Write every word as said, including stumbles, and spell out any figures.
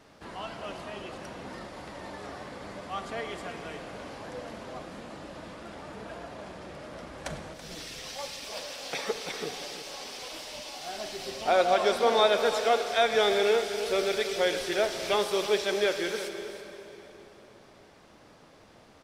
Hadi bahçeye geçelim. Bahçeye geçelim dayı. Evet, Hacı Osman Mahallesi'ne çıkan ev yangını söndürdük hayırlısıyla. Şu an soğutma işlemini yapıyoruz.